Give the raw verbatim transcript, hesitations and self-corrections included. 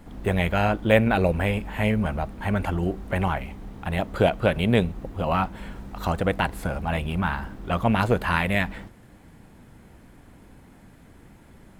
ยังไงก็เล่นอารมณ์ให้ให้เหมือนแบบให้มันทะลุไปหน่อยอันนี้เผื่อเผื่อนิดนึงเผื่อว่าเขาจะไปตัดเสริมอะไรอย่างนี้มาแล้วก็มาร์คสุดท้ายเนี่ย